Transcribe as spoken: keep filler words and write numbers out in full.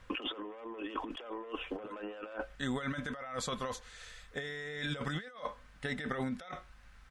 Mucho saludarlos y escucharlos. Buena mañana. Igualmente para nosotros. Eh, lo primero que hay que preguntar,